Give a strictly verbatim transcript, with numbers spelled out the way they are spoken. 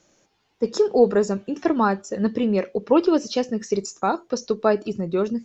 Таким образом, информация, например, о противозачаточных средствах, поступает из надежных